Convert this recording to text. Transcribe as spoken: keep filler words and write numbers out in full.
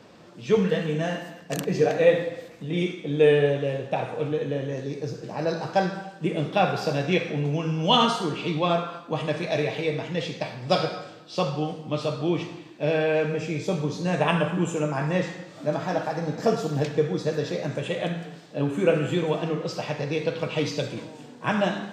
جمله من الاجراءات على الاقل لانقاذ الصناديق ونواصلوا الحوار واحنا في اريحيه، ما احناش تحت ضغط صبوا ما صبوش، آه ماشي يصبوا سناد عندنا فلوس ولا ما عندناش، لما حاله قاعدين نتخلصوا من هالكابوس هذا شيئا فشيئا، وفي نزير وان الاصلاحات هذه تدخل حيز التنفيذ. عندنا